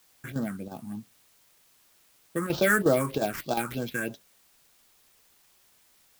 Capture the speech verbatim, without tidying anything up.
I remember that one. From the third row, desk slabs, I said.